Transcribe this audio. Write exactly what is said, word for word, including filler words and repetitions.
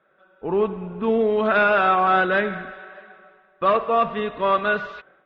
ردوها علي فطفق مسحا